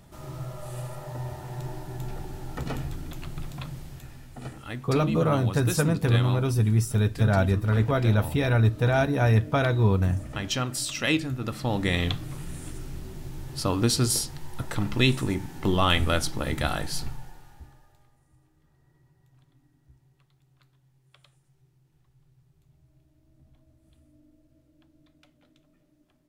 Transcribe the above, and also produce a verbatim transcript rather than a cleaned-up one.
Collaborò intensamente con numerose riviste letterarie, tra le quali La Fiera Letteraria e Paragone. I jumped straight into the full game. So this is a completely blind let's play, guys.